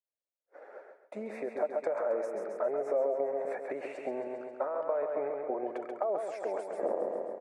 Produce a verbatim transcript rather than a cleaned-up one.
Die vier Takte heißen ansaugen, verdichten, arbeiten und ausstoßen.